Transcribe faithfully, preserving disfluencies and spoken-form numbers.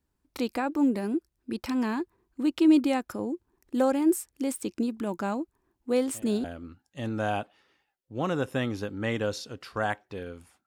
ट्रिकआ बुंदों बिथाङा विकिमीडियाखौ लरेन्स लेसिगनि ब्लगआव वेल्सनि